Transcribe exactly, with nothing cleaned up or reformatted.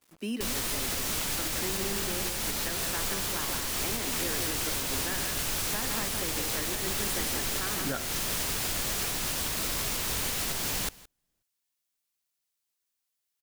Beatable flavors, from premium dish to showstopper flat and irresistible dessert. Start by saving thirty-three percent of time. Yeah.